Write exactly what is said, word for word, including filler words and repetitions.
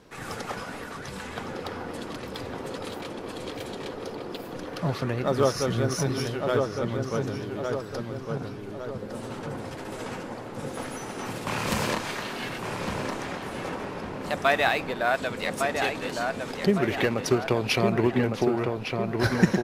Oh, von da hinten. Also, also, also, also, also, also, also, weiter. Ich hab beide eingeladen, aber die haben beide eingeladen, aber die haben beide würde ich gerne mal zwölftausend Schaden drücken, den Vogel.